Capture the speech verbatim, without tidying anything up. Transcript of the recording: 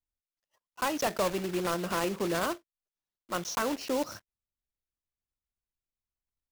Paid â gofyn i fi lanhau hwnna. Mae'n llawn llwch.